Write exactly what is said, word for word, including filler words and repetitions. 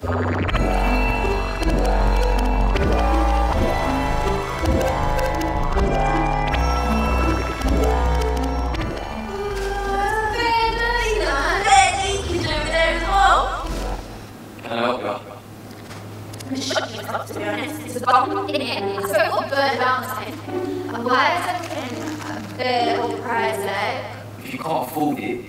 To be honest, it's a bomb in it. So it will burn down the same. And why is it a bit overpriced? If you can't afford it,